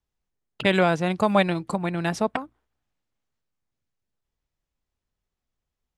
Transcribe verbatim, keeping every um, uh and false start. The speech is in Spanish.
Que lo hacen como en, un- como en una sopa.